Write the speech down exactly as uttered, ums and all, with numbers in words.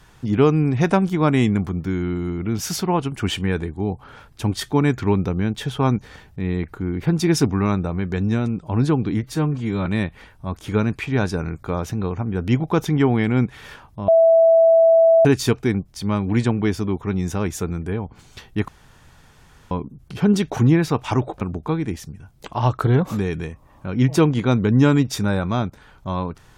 이런 해당 기관에 있는 분들은 스스로가 좀 조심해야 되고 정치권에 들어온다면 최소한 에, 그 현직에서 물러난 다음에 몇 년 어느 정도 일정 기간의 어, 기간은 필요하지 않을까 생각을 합니다. 미국 같은 경우에는 어, 지적됐지만 우리 정부에서도 그런 인사가 있었는데요. 예, 어, 현직 군인에서 바로 국가를 못 가게 돼 있습니다. 아 그래요? 네네. 어, 일정 기간 몇 년이 지나야만 어,